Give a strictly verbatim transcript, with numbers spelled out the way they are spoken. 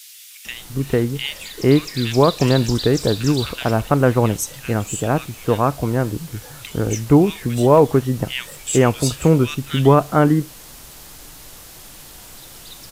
bouteilles et tu vois combien de bouteilles tu as bu à la fin de la journée. Et dans ces cas-là, tu sauras combien de, de, euh, d'eau tu bois au quotidien. Et en fonction de si tu bois un litre